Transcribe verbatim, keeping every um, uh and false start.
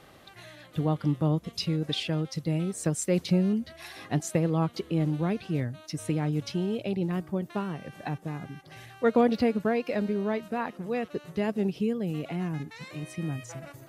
to welcome both to the show today. So stay tuned and stay locked in right here to C I U T eighty-nine point five F M. We're going to take a break and be right back with Devin Healy and A C Munson.